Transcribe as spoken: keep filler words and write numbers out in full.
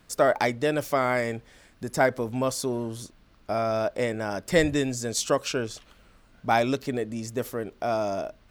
start identifying the type of muscles uh, and uh, tendons and structures by looking at these different uh,